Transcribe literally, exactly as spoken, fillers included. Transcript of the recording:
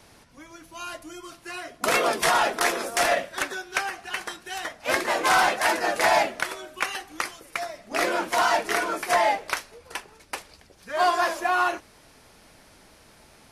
We will fight, we will stay. We will fight, we will stay. In the night and the day. In the night and the day. We will fight, we will stay. We will fight, we will stay.